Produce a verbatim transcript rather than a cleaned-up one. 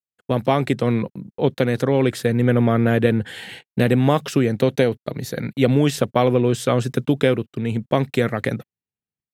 vaan pankit on ottaneet roolikseen nimenomaan näiden, näiden maksujen toteuttamisen. Ja muissa palveluissa on sitten tukeuduttu niihin pankkien rakentamiseen.